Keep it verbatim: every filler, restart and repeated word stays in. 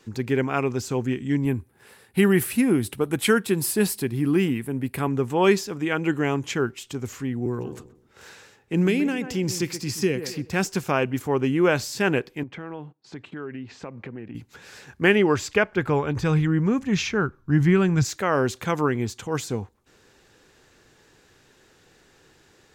to get him out of the Soviet Union. He refused, but the church insisted he leave and become the voice of the underground church to the free world. In May nineteen sixty-six, he testified before the U S Senate Internal Security Subcommittee. Many were skeptical until he removed his shirt, revealing the scars covering his torso.